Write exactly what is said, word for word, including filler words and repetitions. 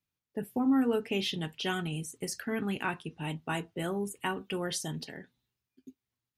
The former location of Johnny's is currently occupied by Bill's Outdoor Center.